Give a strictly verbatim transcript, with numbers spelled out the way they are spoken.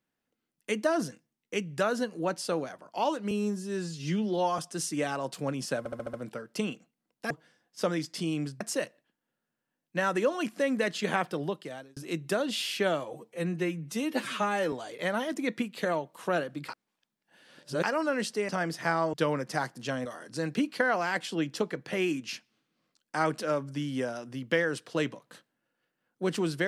It doesn't. It doesn't whatsoever. All it means is you lost to Seattle twenty-seven thirteen. That's some of these teams, that's it. Now, the only thing that you have to look at is it does show, and they did highlight, and I have to give Pete Carroll credit because so I don't understand times how don't attack the Giant guards. And Pete Carroll actually took a page out of the uh, the Bears playbook, which was very